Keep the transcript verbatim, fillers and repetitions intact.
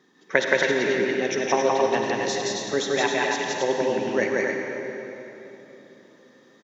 Presbyterian Metropolitan Methodist First Baptist Colby Brick.